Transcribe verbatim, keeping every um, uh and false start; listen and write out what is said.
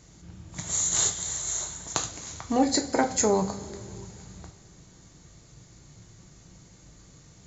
мультик про пчелок